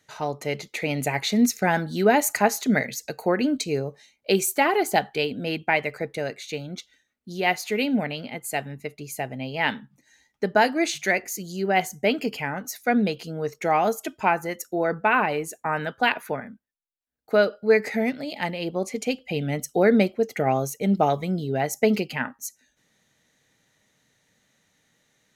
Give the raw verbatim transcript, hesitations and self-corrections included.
halted transactions from U S customers, according to a status update made by the crypto exchange yesterday morning at seven fifty-seven a.m. The bug restricts U S bank accounts from making withdrawals, deposits, or buys on the platform. Quote, "We're currently unable to take payments or make withdrawals involving U S bank accounts."